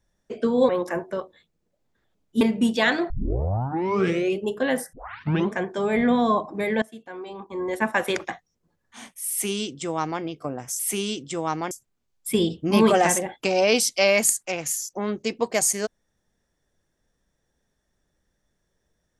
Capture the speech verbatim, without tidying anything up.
Tú, me encantó. Y el villano, eh, Nicolás, me encantó verlo, verlo así también, en esa faceta. Sí, yo amo a Nicolas. Sí, yo amo a Sí, muy Nicolas carga. Cage. Es, es un tipo que ha sido